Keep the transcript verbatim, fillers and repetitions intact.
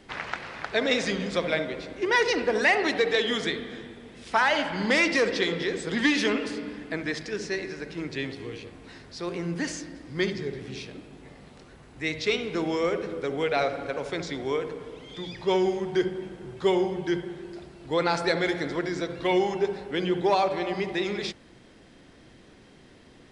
Amazing use of language. Imagine the language that they're using. Five major changes, revisions, and they still say it is the King James Version. So in this major revision, they changed the word, the word, uh, that offensive word, to goad, goad. Go and ask the Americans, what is a goad? When you go out, when you meet the English